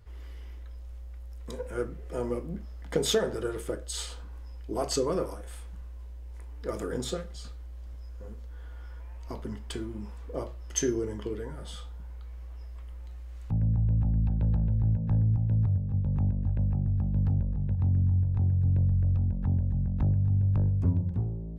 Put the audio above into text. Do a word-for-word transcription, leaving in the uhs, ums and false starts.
I'm concerned that it affects lots of other life, other insects, up into, up to and including us.